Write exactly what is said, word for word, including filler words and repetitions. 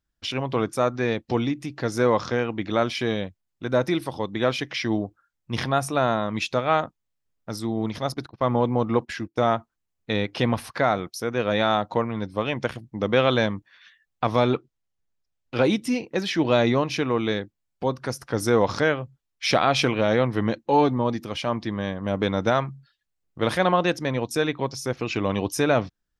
משאירים אותו לצד פוליטי כזה או אחר, בגלל ש... לדעתי לפחות, בגלל שכשהוא נכנס למשטרה, אז הוא נכנס בתקופה מאוד מאוד לא פשוטה אה, כמפכ"ל, בסדר? היה כל מיני דברים, תכף נדבר עליהם, אבל ראיתי איזשהו ראיון שלו לפודקאסט כזה או אחר, שעה של ראיון, ומאוד מאוד התרשמתי מהבן אדם, ולכן אמרתי לעצמי, אני רוצה לקרוא את הספר שלו, אני רוצה להבין